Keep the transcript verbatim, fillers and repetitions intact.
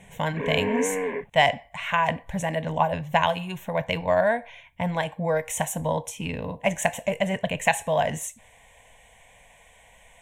fun things that had presented a lot of value for what they were and like were accessible to as, as like accessible as